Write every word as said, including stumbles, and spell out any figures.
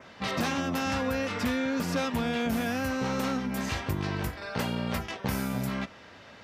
Time I went to somewhere else.